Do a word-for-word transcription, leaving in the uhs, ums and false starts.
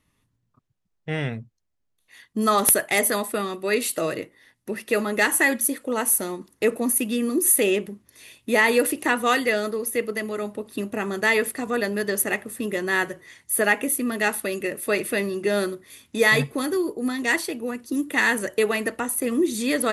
Hum, Nossa, essa é uma- foi uma boa história. Porque o mangá saiu de circulação, eu consegui ir num sebo. E aí eu ficava olhando, o sebo demorou um pouquinho pra mandar, e eu ficava olhando, meu Deus, será que eu fui enganada? Será que esse mangá foi, enga- foi, foi um engano? E aí, hum, quando o mangá chegou aqui em casa, eu ainda passei uns dias